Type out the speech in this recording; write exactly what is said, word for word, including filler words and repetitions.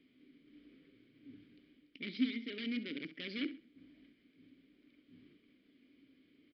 Очень веселый анекдот расскажи.